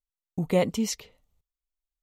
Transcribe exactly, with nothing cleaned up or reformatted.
Ugandisk